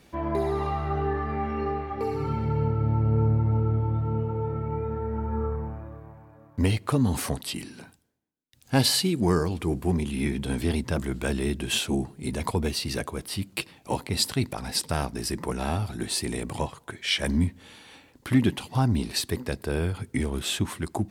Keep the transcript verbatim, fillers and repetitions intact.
Mais comment font-ils? À SeaWorld, au beau milieu d'un véritable ballet de sauts et d'acrobaties aquatiques, orchestré par la star des épaulards, le célèbre orque Shamu, plus de trois mille spectateurs eurent le souffle coupé